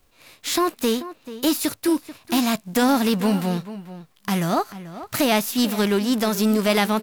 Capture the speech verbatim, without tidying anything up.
chanter et surtout, elle adore les bonbons. Alors, prêt à suivre Loli dans une nouvelle aventure ?